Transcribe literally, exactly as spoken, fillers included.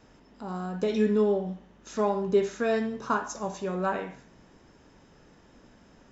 uh that you know from different parts of your life